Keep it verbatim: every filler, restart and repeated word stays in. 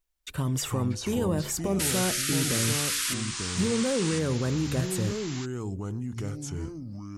Comes from B O F sponsor eBay. You'll know real when you get it. Real when you get it.